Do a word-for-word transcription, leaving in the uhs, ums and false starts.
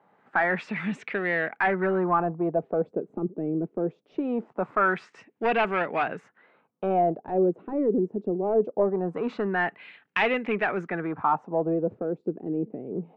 fire service career, I really wanted to be the first at something, the first chief, the first whatever it was. And I was hired in such a large organization that I didn't think that was going to be possible to be the first of anything.